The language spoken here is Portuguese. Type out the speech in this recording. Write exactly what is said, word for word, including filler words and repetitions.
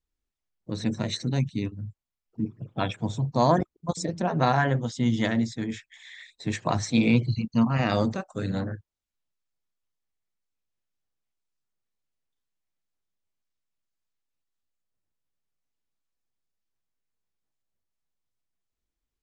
Você faz tudo aquilo. Faz consultório, você trabalha, você gere seus, seus pacientes, então é outra coisa, né?